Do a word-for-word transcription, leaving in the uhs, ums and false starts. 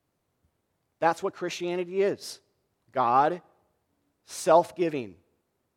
That's what Christianity is. God, self-giving,